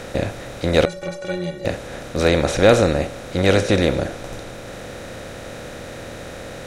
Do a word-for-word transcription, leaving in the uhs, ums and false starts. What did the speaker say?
и нераспространения взаимосвязаны и неразделимы.